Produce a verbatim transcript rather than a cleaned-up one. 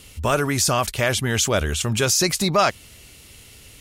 Buttery soft cashmere sweaters from just sixty bucks.